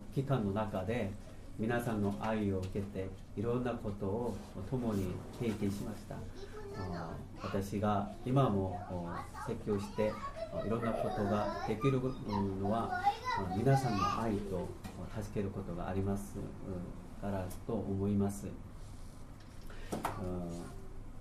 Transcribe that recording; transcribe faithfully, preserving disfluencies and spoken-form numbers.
期間の中で皆さんの愛を受けていろんなことを共に経験しました。私が今も説教していろんなことができるのは皆さんの愛と助けることがありますからと思います。